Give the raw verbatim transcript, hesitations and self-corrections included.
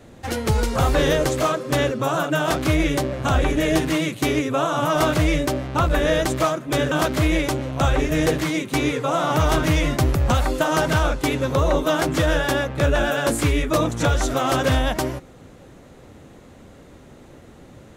Aveți partner banaki, haydi dikivanin. Aveți partner banaki, haydi dikivanin. Hatta nakid voganje, klasi vog çaşgare.